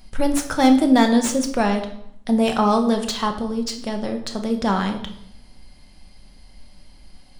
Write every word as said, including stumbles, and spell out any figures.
Prince claimed the nun as his bride, and they all lived happily together till they died.